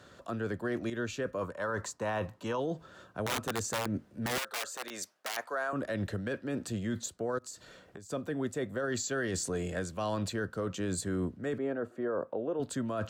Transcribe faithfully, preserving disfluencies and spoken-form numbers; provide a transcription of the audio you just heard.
Under the great leadership of Eric's dad, Gil, I wanted to say Mayor Garcetti's background and commitment to youth sports is something we take very seriously as volunteer coaches who maybe interfere a little too much